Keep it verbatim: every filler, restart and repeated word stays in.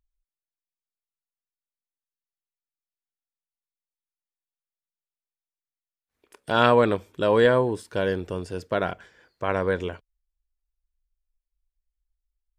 Ah, bueno, la voy a buscar entonces para, para verla.